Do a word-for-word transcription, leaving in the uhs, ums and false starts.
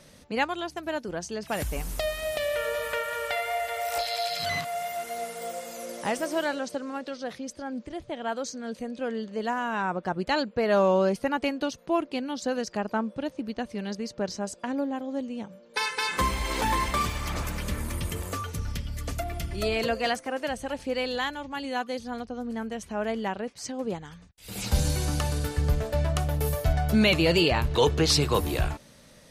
Miramos las temperaturas, si les parece. A estas horas los termómetros registran trece grados en el centro de la capital, pero estén atentos porque no se descartan precipitaciones dispersas a lo largo del día. Y en lo que a las carreteras se refiere, la normalidad es la nota dominante hasta ahora en la red segoviana. Mediodía. COPE Segovia.